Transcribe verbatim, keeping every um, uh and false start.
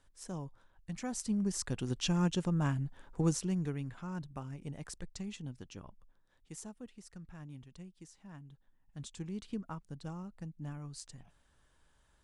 So, entrusting Whisker to the charge of a man who was lingering hard by in expectation of the job, he suffered his companion to take his hand and to lead him up the dark and narrow stair.